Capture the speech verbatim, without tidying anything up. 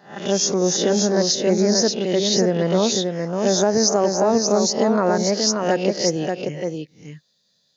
resolucions en expedients de protecció de menors, les dades del qual consten a l'annex d'aquest edicte.